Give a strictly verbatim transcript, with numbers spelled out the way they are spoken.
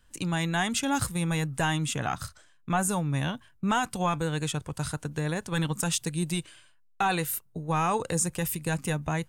עם העיניים שלך ועם הידיים שלך. מה זה אומר? מה את רואה ברגע שאת פותחת את הדלת? ואני רוצה שתגידי, א', וואו, איזה כיף הגעתי הבית,